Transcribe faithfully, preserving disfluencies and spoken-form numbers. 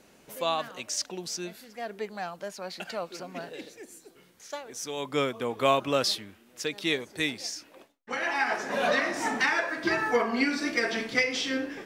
Five exclusive. She's got a big mouth. That's why she talks so much. Sorry. It's all good, though. God bless you. Take care. Peace. Whereas this advocate for music education